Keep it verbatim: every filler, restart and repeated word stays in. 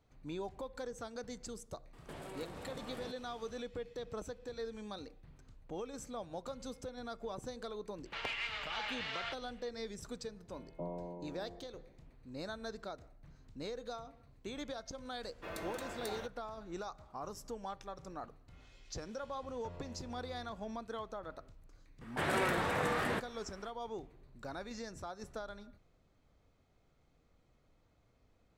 మీ ఒక్కొక్కరి సంగతి చూస్తా. ఎక్కడికి వెళ్ళినా వదిలిపెట్టే ప్రసక్తే లేదు మిమ్మల్ని. పోలీసులో ముఖం చూస్తేనే నాకు అసహ్యం కలుగుతుంది. కాకి బట్టలంటేనే విసుగు చెందుతోంది. ఈ వ్యాఖ్యలు నేనన్నది కాదు, నేరుగా టీడీపీ అచ్చెన్నాయుడే పోలీసుల ఎదుట ఇలా అరుస్తూ మాట్లాడుతున్నాడు. చంద్రబాబును ఒప్పించి మరీ ఆయన హోంమంత్రి అవుతాడట. ఎన్నికల్లో చంద్రబాబు ఘన విజయం సాధిస్తారని